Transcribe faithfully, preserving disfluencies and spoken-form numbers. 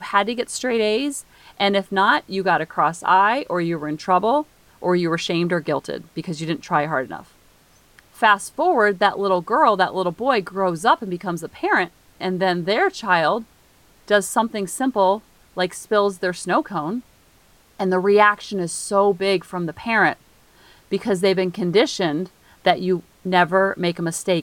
had to get straight A's. And if not, you got a cross eye, or you were in trouble, or you were shamed or guilted because you didn't try hard enough. Fast forward, that little girl, that little boy grows up and becomes a parent, and then their child does something simple like spills their snow cone, and the reaction is so big from the parent because they've been conditioned that you never make a mistake